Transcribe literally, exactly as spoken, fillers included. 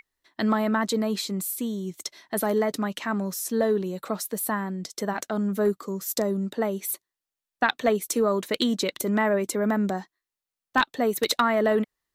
and my imagination seethed as I led my camel slowly across the sand to that unvocal stone place. That place too old for Egypt and Meroe to remember. That place which I alone